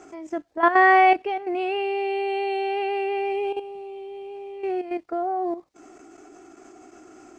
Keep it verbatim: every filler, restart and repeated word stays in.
Rise up like an eagle.